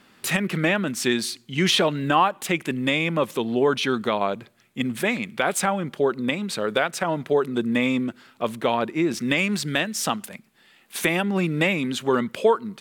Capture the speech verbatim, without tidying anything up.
Ten Commandments is, you shall not take the name of the Lord your God in vain. That's how important names are. That's how important the name of God is. Names meant something. Family names were important.